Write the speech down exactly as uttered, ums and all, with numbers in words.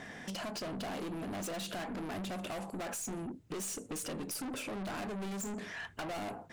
hatte und da eben in einer sehr starken Gemeinschaft aufgewachsen ist, ist der Bezug schon da gewesen, aber